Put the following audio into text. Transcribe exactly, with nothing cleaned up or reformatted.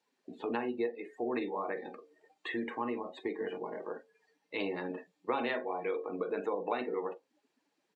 And so now you get a forty watt amp, two twenty watt speakers or whatever, and run it wide open, but then throw a blanket over it.